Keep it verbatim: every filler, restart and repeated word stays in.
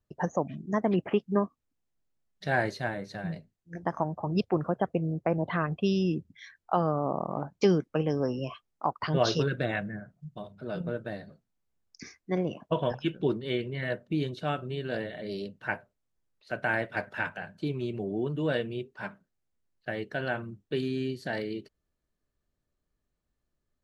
ผสมน่าจะมีพริกเนาะใช่ใช่ใช่อืมแต่ของของญี่ปุ่นเขาจะเป็นไปในทางที่เอ่อจืดไปเลยไงออกทาอร่อยคนงเค็มละแบบนะอออร่อยคนละแบบนั่นแหละเพราะของญี่ปุ่นเองเนี่ยพี่ยังชอบนี่เลยไอ้ผัดสไตล์ผัดผักอ่ะที่มีหมูด้วยมีผักใส่กะหล่ำปลีใส่